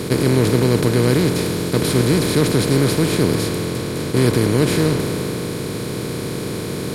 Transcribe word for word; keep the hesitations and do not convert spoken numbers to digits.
Им нужно было поговорить, обсудить все, что с ними случилось. И этой ночью